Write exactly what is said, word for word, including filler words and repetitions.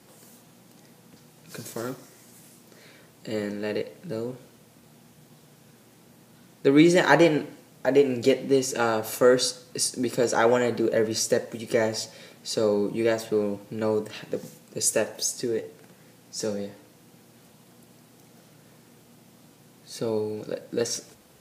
Confirm and let it load. The reason I didn't I didn't get this uh, first is because I want to do every step with you guys, so you guys will know the, the steps to it. So yeah. So let, let's